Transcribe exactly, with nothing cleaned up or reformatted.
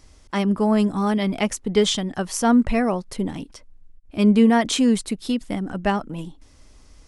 I am going on an expedition of some peril tonight, and do not choose to keep them about me.